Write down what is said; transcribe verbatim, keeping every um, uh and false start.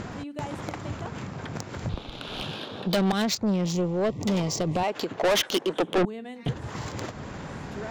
Домашние животные: собаки, кошки и попугаи.